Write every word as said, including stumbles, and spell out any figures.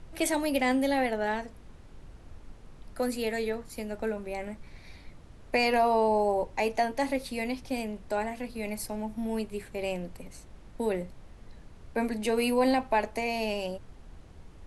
Que sea muy grande, la verdad, considero yo, siendo colombiana. Pero hay tantas regiones que en todas las regiones somos muy diferentes. Full. Por ejemplo, yo vivo en la parte